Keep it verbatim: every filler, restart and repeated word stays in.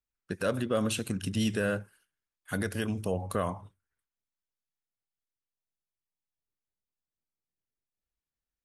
بتقابلي بقى مشاكل جديدة، حاجات غير متوقعة.